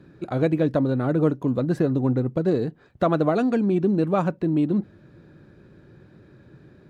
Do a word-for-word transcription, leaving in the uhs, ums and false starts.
அகதிகள் தமது நாடுகளுக்குள் வந்து சேர்ந்து கொண்டிருப்பது தமது வளங்கள் மீதும் நிர்வாகத்தின் மீதும்